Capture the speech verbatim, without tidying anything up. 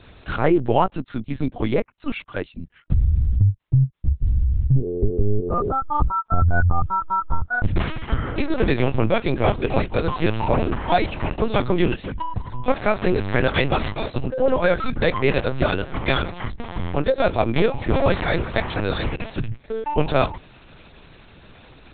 drei Worte zu diesem Projekt zu sprechen. Diese Revision von Working Craft wird euch präsentiert von euch, unserer Community. Podcasting ist keine Einbahnstraße und ohne euer Feedback wäre das hier alles gar nichts. Und deshalb haben wir für euch einen Slack-Channel eingerichtet. Unter